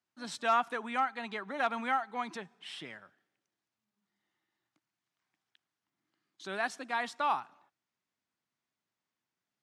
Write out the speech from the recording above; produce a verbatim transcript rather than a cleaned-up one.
The stuff that we aren't going to get rid of and we aren't going to share. So that's the guy's thought.